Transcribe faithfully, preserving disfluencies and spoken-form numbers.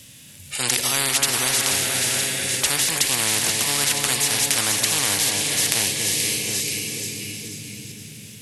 From the Irish to Resident, Tercentina, the Polish princess Clementina's escape.